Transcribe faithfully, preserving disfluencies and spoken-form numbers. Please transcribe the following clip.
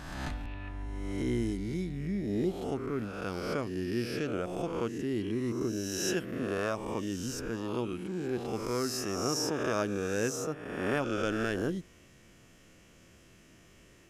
et l'élu métropole des effets de la propreté et de l'économie circulaire. Premier vice-président de toute métropole, c'est Vincent Peragnes, maire de Valmagne.